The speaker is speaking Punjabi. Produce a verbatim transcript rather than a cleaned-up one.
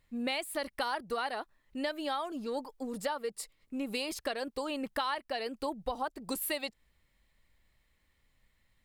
ਮੈਂ ਸਰਕਾਰ ਦੁਆਰਾ ਨਵਿਆਉਣਯੋਗ ਊਰਜਾ ਵਿੱਚ ਨਿਵੇਸ਼ ਕਰਨ ਤੋਂ ਇਨਕਾਰ ਕਰਨ ਤੋਂ ਬਹੁਤ ਗੁੱਸੇ ਵਿੱਚ